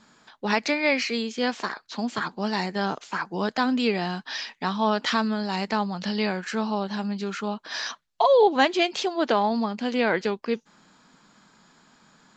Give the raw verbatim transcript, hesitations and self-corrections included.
我还真认识一些法从法国来的法国当地人，然后他们来到蒙特利尔之后，他们就说：“哦，完全听不懂蒙特利尔就归